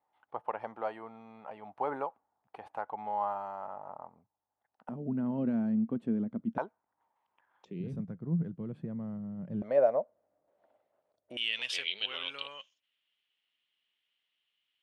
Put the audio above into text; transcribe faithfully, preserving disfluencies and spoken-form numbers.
Pues por ejemplo hay un, hay un pueblo que está como a... a una hora en coche de la capital. Sí. De Santa Cruz. El pueblo se llama El Alameda, ¿no? Y en ese pueblo...